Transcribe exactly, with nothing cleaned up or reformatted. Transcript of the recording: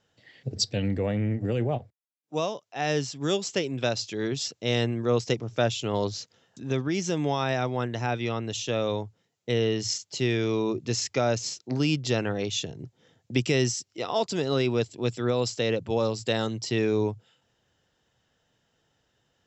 it's been going really well. Well, as real estate investors and real estate professionals, the reason why I wanted to have you on the show is to discuss lead generation, because ultimately with, with real estate, it boils down to